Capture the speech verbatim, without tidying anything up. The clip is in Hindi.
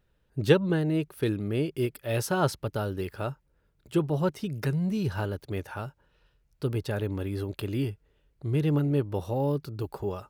जब मैंने एक फ़िल्म में एक ऐसा अस्पताल देखा जो बहुत ही गंदी हालत में था तो बेचारे मरीजों के लिए मेरे मन में बहुत दुख हुआ।